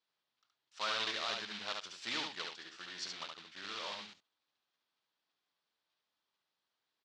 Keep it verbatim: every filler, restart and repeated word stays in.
Finally, I didn't have to feel guilty for using my computer on